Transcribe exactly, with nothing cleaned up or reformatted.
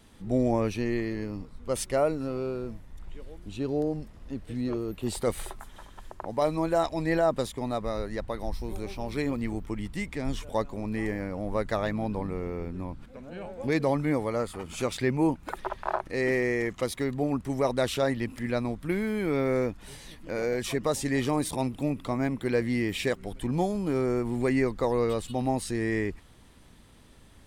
Bon, euh, j'ai Pascal, euh, Jérôme. Jérôme et puis euh, Christophe. Bon, bah, on, est là, on est là parce qu'il n'y bah, a pas grand-chose de changé au niveau politique. Hein. Je crois qu'on est, on va carrément dans le... Dans, dans le mur. Oui, dans le mur, voilà, je cherche les mots. Et parce que bon, le pouvoir d'achat, il n'est plus là non plus. Euh, euh, je ne sais pas si les gens ils se rendent compte quand même que la vie est chère pour tout le monde. Euh, vous voyez encore, à ce moment, c'est...